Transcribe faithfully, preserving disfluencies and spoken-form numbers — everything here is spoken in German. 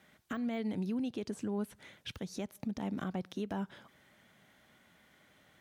Anmelden im Juni geht es los. Sprich jetzt mit deinem Arbeitgeber.